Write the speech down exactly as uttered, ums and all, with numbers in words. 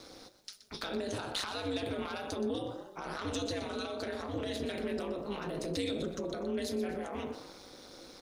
कल में था अठारह मिनट में मारा था वो, और हम जो थे मतलब करें हम उन्नीस मिनट में दौड़ मारे थे, ठीक है। तो टोटल उन्नीस मिनट में हम